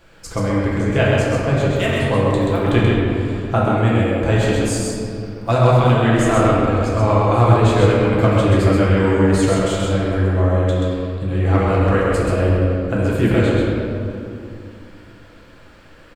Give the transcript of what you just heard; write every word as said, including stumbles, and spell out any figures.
It's coming because again, it's about patience. Yeah, it's what we do, we do. At the minute, patience, I, I find it really sad when patients, oh, I have an issue, I don't want to come to you because I know you're all really stretched, I know you're really worried, you know, you haven't had a break today, and there's a few patients